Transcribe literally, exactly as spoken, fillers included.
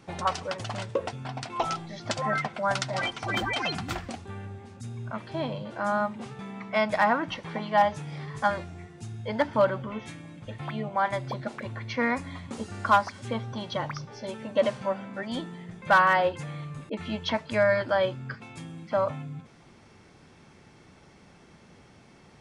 popcorn thing. Just the perfect one that seems. Okay, um, and I have a trick for you guys. Um, in the photo booth, if you want to take a picture, it costs fifty gems. So you can get it for free by, if you check your, like, so,